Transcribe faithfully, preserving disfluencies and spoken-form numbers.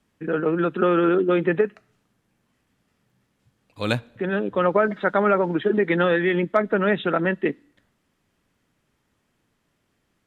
Lo, lo, lo, lo, lo intenté. Hola. Con lo cual sacamos la conclusión de que no, el impacto no es solamente